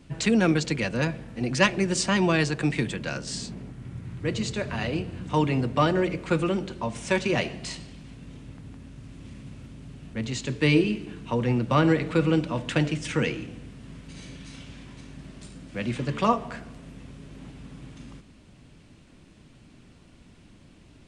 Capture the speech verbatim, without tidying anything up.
Two numbers together in exactly the same way as a computer does. Register A holding the binary equivalent of thirty-eight. Register B holding the binary equivalent of twenty-three. Ready for the clock?